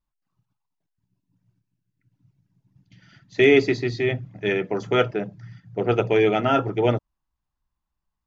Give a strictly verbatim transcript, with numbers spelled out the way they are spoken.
Sí, sí, sí, sí, eh, por suerte, por suerte ha podido ganar, porque bueno,